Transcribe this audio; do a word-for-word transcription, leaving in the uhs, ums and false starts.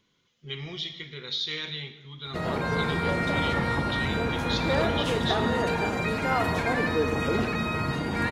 Le musiche della serie includono alcune versioni emergenti di